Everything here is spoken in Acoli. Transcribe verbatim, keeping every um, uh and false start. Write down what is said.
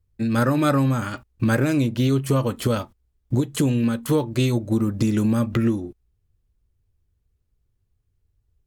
marom aroma ma rangigi ocwak ocwak gucung ma twokgi ogudo odilo ma blue.